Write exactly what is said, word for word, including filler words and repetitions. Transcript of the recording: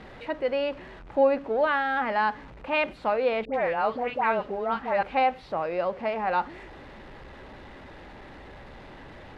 出嗰啲配股啊，係啦 ，cap 水嘢出嚟啦 ，OK， 教育股啦，係啦 ，cap 水 ，OK， 係啦。